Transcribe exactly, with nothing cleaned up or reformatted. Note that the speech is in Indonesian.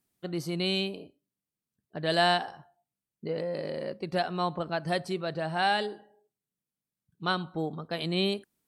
Di sini adalah eh, tidak mau berangkat haji padahal mampu. Maka ini